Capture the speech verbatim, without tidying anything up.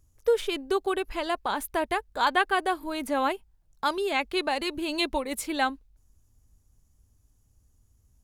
সেদ্ধ করে ফেলা পাস্তাটা কাদা কাদা হয়ে যাওয়ায় আমি একেবারে ভেঙে পড়েছিলাম।